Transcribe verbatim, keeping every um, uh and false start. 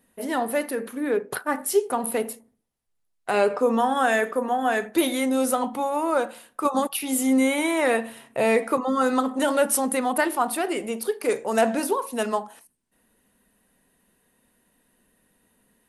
vie en fait plus euh, pratique en fait. Euh, comment euh, comment euh, payer nos impôts, euh, comment cuisiner, euh, euh, comment euh, maintenir notre santé mentale. Enfin, tu vois, des, des trucs qu'on a besoin finalement.